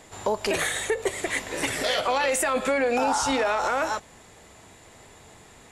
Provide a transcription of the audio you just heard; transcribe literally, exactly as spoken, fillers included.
Ok. On va laisser un peu le nunchi là, hein.